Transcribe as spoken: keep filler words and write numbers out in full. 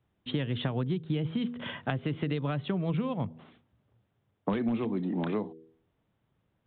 Pierre-Richard Audier qui assiste à ces célébrations. Bonjour. Oui, bonjour Rudy, bonjour.